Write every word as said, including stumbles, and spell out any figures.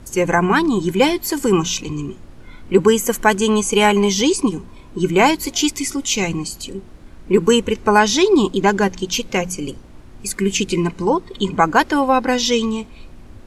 в романе являются вымышленными. Любые совпадения с реальной жизнью являются чистой случайностью. Любые предположения и догадки читателей – исключительно плод их богатого воображения